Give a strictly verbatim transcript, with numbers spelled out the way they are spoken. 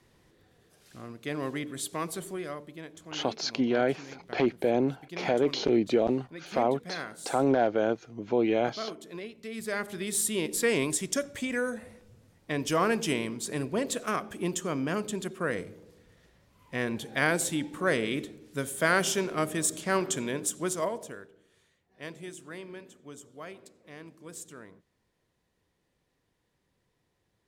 Trotsky iaith, peipen, cerrig llwydion, ffawt, tangnefedd, fwyell. About and eight days after these sayings, he took Peter and John and James and went up into a mountain to pray. And as he prayed, the fashion of his countenance was altered, and his raiment was white and glistering.